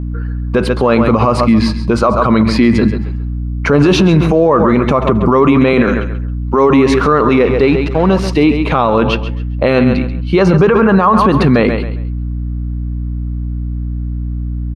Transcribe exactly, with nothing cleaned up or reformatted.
that's playing for the Huskies this upcoming season. Transitioning forward, we're going to talk to Brody Maynard. Brody is currently at Daytona State College, and he has a bit of an announcement to make.